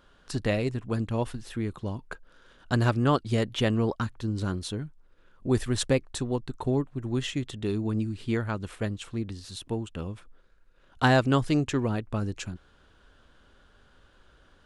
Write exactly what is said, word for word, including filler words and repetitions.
today that went off at three o'clock, and have not yet General Acton's answer with respect to what the court would wish you to do when you hear how the French fleet is disposed of. I have nothing to write by the trans.